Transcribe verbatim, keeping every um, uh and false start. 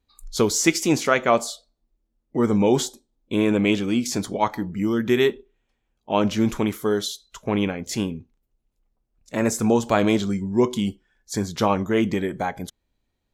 So sixteen strikeouts were the most in the major league since Walker Buehler did it on June twenty-first, twenty nineteen. And it's the most by a major league rookie since John Gray did it back in